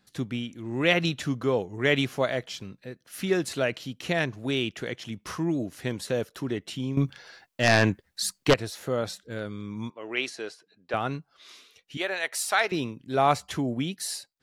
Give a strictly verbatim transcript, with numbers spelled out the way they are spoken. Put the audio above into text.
to be ready to go, ready for action. It feels like he can't wait to actually prove himself to the team and get his first um, races done. He had an exciting last two weeks.